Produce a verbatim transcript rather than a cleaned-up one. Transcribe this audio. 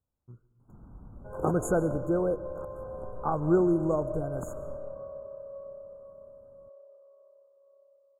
I'm excited to do it. I really love Dennis.